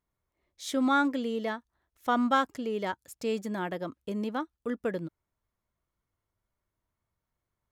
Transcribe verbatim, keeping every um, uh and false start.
Shumang Leela, Phampak Leela stage നാടകം എന്നിവ ഉൾപ്പെടുന്നു.